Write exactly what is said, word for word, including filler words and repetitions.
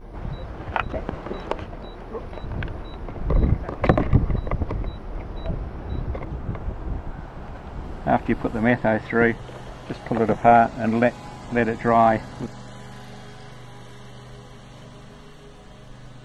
After you put the metho through, just pull it apart and let, let it dry.